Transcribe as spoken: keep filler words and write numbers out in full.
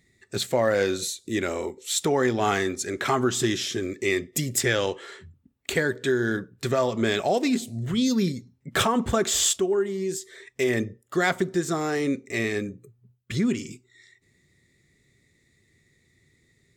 as far as, you know, storylines and conversation and detail, character development, all these really complex stories and graphic design and beauty.